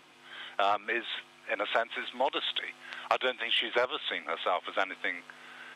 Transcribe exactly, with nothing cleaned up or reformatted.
um, is, in a sense, is modesty. I don't think she's ever seen herself as anything